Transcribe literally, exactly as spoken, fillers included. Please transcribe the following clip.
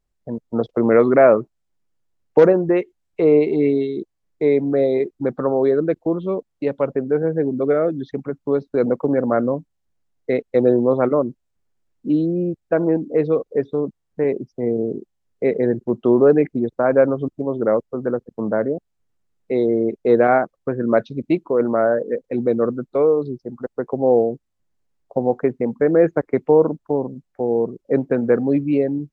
en los primeros grados. Por ende, eh, eh, eh, me, me promovieron de curso y a partir de ese segundo grado yo siempre estuve estudiando con mi hermano eh, en el mismo salón. Y también eso, eso se, se, eh, en el futuro en el que yo estaba ya en los últimos grados pues, de la secundaria, eh, era pues el más chiquitico, el, más, el menor de todos y siempre fue como, como que siempre me destaqué por, por, por entender muy bien